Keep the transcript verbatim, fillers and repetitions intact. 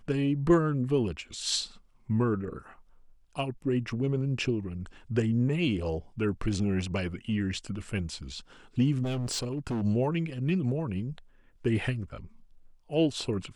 They burn villages, murder, outrage women and children. They nail their prisoners by the ears to the fences, leave them so till morning, and in the morning they hang them. All sorts of